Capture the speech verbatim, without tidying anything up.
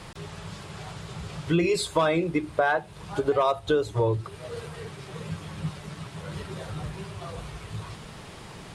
Please find the path to the rafters work.